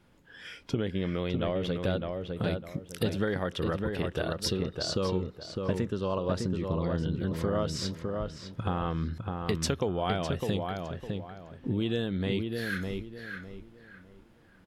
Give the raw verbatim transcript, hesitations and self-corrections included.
to making a million dollars like that. Like that, it's very hard to replicate that. So, so, so I think there's a lot of lessons you can learn. And, and for us, and for us, um, it took a while. I think. I think we didn't make. We didn't make.